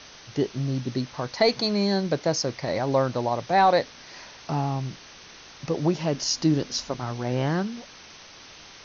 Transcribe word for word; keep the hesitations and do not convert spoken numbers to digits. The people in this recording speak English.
didn't need to be partaking in, but that's okay. I learned a lot about it. Um, but we had students from Iran,